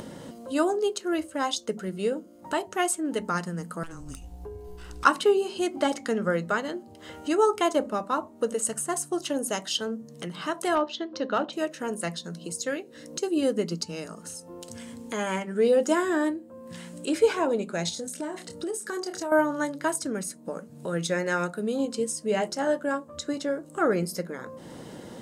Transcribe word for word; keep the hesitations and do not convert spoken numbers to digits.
You will need to refresh the preview by pressing the button accordingly. After you hit that Convert button, you will get a pop-up with a successful transaction and have the option to go to your transaction history to view the details. And we're done! If you have any questions left, please contact our online customer support or join our communities via Telegram, Twitter, or Instagram.